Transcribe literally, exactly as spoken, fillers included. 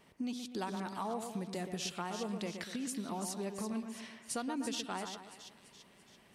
nicht lange auf mit der Beschreibung der Krisenauswirkungen, sondern beschreibt,